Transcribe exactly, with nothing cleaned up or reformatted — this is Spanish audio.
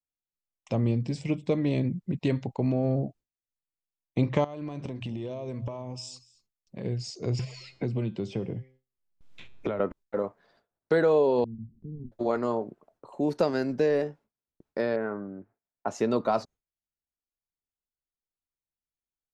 También disfruto también mi tiempo como en calma, en tranquilidad, en paz. Es, es, es bonito, es chévere. Claro, claro. Pero bueno, justamente em, haciendo caso